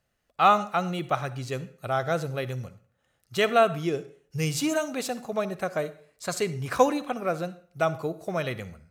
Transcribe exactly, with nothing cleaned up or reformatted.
आं आंनि बाहागिजों रागा जोंलायदोंमोन जेब्ला बियो नैजि रां बेसेन खमायनो थाखाय सासे निखावरि फानग्राजों दामखौ खमायलायदोंमोन।